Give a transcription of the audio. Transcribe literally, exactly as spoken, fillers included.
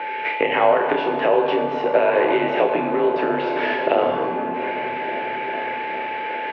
and how artificial intelligence uh, is helping realtors um,